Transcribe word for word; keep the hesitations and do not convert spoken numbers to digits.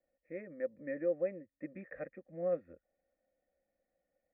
ہے مےٚ میلیو وۄنۍ طِبی خرچُک معاوضہٕ